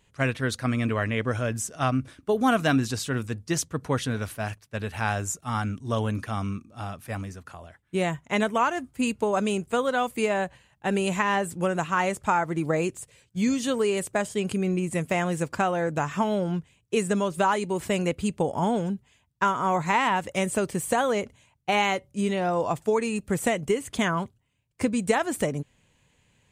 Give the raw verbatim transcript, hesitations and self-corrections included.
predators coming into our neighborhoods. Um, but one of them is just sort of the disproportionate effect that it has on low-income uh, families of color. Yeah, and a lot of people, I mean, Philadelphia, I mean, has one of the highest poverty rates. Usually, especially in communities and families of color, the home is the most valuable thing that people own uh, or have. And so to sell it at, you know, a forty percent discount could be devastating.